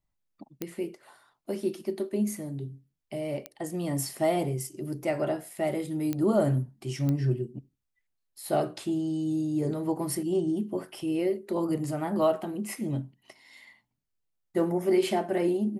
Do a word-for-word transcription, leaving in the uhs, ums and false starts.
Perfeito. Ok, o que que eu tô pensando? É, as minhas férias, eu vou ter agora férias no meio do ano, de junho e julho. Só que eu não vou conseguir ir porque eu tô organizando agora, tá muito em cima. Então eu vou deixar pra ir